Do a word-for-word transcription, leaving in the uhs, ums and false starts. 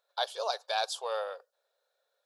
I feel like that's where